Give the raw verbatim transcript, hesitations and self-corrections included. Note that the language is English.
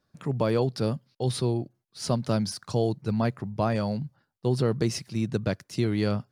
microbiota, also sometimes called the microbiome. Those are basically the bacteria